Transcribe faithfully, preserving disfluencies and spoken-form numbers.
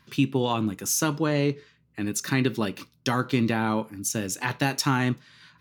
people on like a subway, and it's kind of like darkened out and says, at that time,